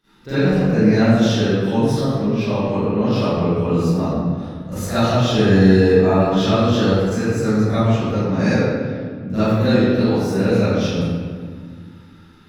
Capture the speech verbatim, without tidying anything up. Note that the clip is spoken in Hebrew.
תן את העניין הזה של כל משחק לא נשאר פה לכל הזמן. אז ככה שההרגשה הזאת של התקציב לסיים את זה כמה שיותר מהר, דווקא יותר עוזרת לאנשים.